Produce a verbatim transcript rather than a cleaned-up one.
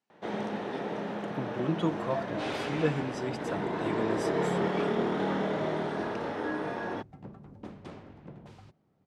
Ubuntu kocht in vieler Hinsicht sein eigenes Süppchen.